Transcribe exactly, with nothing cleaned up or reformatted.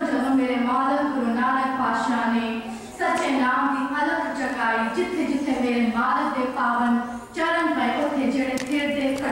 ਜਦੋਂ ਮੇਰੇ ਮਾਲਕ ਗੁਰੂ ਨਾਨਕ ਪਾਤਸ਼ਾਹ ਨੇ सच्चे नाम की अलग चकाई जिथे जिथे मेरे मालक के पावन चरण पे उथे जेड़े फिरदे